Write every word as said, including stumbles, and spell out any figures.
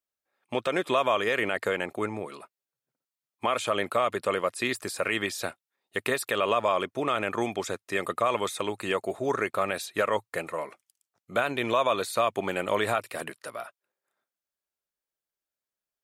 Mutta nyt lava oli erinäköinen kuin muilla. Marshallin kaapit olivat siistissä rivissä, ja keskellä lavaa oli punainen rumpusetti, jonka kalvossa luki joku hurrikanes ja rock'n'roll. Bändin lavalle saapuminen oli hätkähdyttävää.